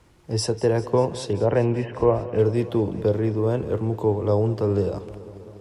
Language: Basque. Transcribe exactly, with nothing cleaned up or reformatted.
Esaterako, seigarren diskoa erditu berri duen Ermuko lagun taldea.